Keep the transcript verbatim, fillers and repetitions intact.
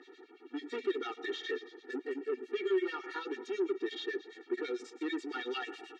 be thinking about this shit and, and, and figuring out how to deal with this shit, because it is my life.